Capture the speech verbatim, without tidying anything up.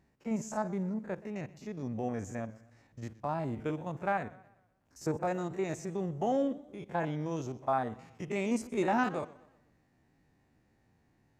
Quem sabe nunca tenha tido um bom exemplo de pai, pelo contrário, seu pai não tenha sido um bom e carinhoso pai, que tenha inspirado